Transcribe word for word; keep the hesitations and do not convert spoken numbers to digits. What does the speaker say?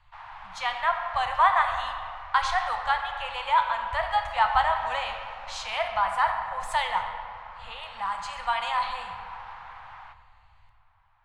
ज्यांना पर्वा नाही अशा लोकांनी केलेल्या अंतर्गत व्यापारामुळे शेअर बाजार कोसळला. हे लाजिरवाणे आहे.